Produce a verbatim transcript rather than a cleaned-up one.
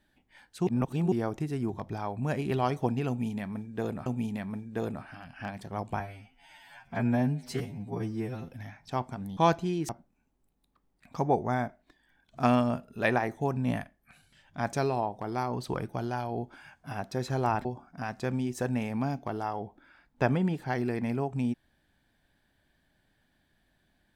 สู้นกเดียวที่จะอยู่กับเราเมื่อไอ้ร้อยคนที่เรามีเนี่ยมันเดินเรามีเนี่ยมันเดินห่างห่างจากเราไปอันนั้นเจ๋งกว่าเยอะนะชอบคำนี้ข้อที่เขาบอกว่าเอ่อหลายๆคนเนี่ยอาจจะหล่อกว่าเราสวยกว่าเราอาจจะฉลาดอาจจะมีเสน่ห์มากกว่าเราแต่ไม่มีใครเลยในโลกนี้